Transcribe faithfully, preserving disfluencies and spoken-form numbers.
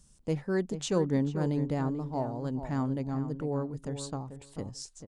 They heard the children running down the hall and pounding on the door with their soft fists.